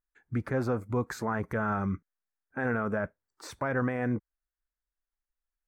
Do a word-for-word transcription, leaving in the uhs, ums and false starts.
because of books like, um, I don't know, that Spider-Man